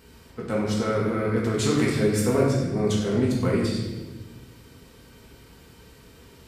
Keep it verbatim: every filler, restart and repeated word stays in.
Потому что этого человека, если арестовать, надо же кормить, поить.